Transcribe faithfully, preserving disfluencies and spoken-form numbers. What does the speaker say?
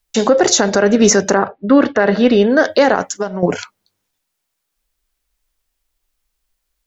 cinque per cento era diviso tra Dur Tarhirin e Arat Vanur.